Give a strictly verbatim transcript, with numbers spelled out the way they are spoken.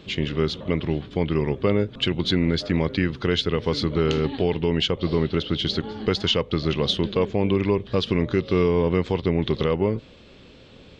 și Invest pentru fonduri europene. Cel puțin estimativ, creșterea față de P O R două mii șapte două mii treisprezece este peste șaptezeci la sută a fondurilor, astfel încât avem foarte multă treabă.